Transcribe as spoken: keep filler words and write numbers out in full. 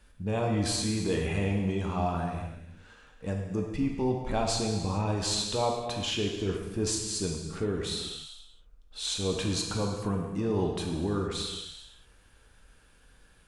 Now you see they hang me high, and the people passing by stop to shake their fists and curse. So 'tis come from ill to worse.